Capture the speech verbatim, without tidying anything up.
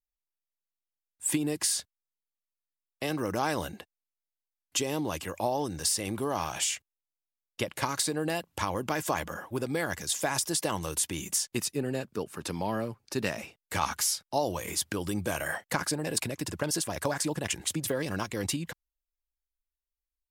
Phoenix, and Rhode Island. Jam like you're all in the same garage. Get Cox Internet powered by fiber with America's fastest download speeds. It's internet built for tomorrow, today. Cox, always building better. Cox Internet is connected to the premises via coaxial connection. Speeds vary and are not guaranteed.